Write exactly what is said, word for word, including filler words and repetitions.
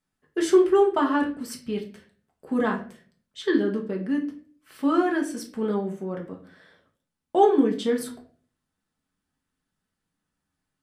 Își umplu un pahar cu spirit curat și îl dădu pe gât, fără să spună o vorbă. Omul cel